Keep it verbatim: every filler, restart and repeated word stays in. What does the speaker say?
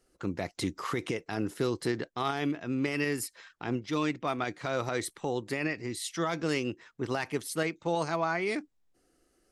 Welcome back to Cricket Unfiltered. I'm Menners. I'm joined by my co-host Paul Dennett, who's struggling with lack of sleep. Paul, how are you?